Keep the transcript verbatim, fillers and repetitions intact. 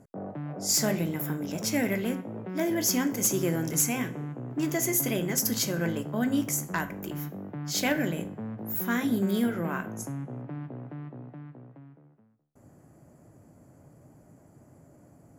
Solo en la familia Chevrolet, la diversión te sigue donde sea, mientras estrenas tu Chevrolet Onix Active. Chevrolet, find new roads.